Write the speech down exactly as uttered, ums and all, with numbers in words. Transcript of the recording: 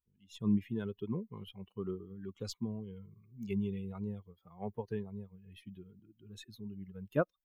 ici en demi-finale à Thonon, entre le, le classement euh, gagné l'année dernière, enfin remporté l'année dernière à l'issue de, de, de la saison deux mille vingt-quatre.